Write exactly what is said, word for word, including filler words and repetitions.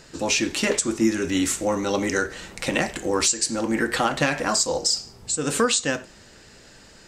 Ball shoe kits with either the four millimeter Connect or six millimeter contact outsoles. So the first step